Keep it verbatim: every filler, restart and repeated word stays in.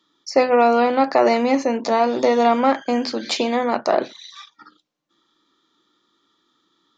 Se graduó en la Academia Central de Drama en su China natal.